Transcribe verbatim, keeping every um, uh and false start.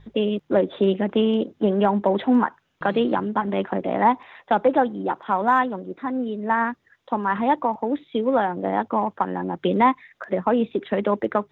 啲類似嗰啲營養補充物嗰啲飲品俾佢哋咧，就比較易入口啦，容易吞咽啦，同埋喺一個好少量嘅一個份量入邊咧，佢哋可以攝取到比較